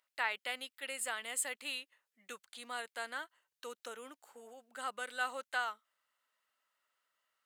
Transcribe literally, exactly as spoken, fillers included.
टायटॅनिककडे जाण्यासाठी डुबकी मारताना तो तरुण खूप घाबरला होता.